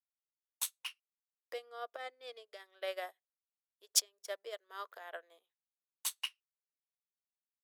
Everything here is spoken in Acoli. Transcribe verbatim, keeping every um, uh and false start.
Pingo pe aneni gang lega i ceng cabit ma okato ni.